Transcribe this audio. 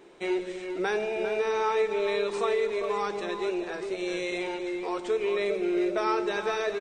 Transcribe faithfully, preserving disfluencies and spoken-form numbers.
مناع للخير معتد أثيم عتل بعد ذلك